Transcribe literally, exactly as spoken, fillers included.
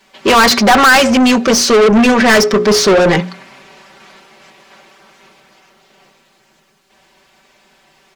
Eu acho que dá mais de mil pessoas, mil reais por pessoa, né?